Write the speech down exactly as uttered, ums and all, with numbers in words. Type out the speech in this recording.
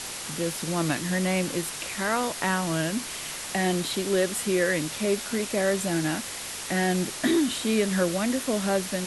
this woman. Her name is Carol Allen, and she lives here in Cave Creek, Arizona. And she and her wonderful husband